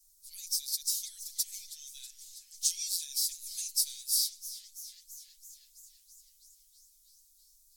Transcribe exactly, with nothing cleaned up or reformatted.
invites us. It's here at the table that Jesus invites us.